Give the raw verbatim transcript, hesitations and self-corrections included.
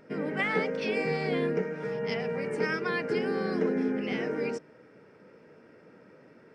Go back in every time I do, and every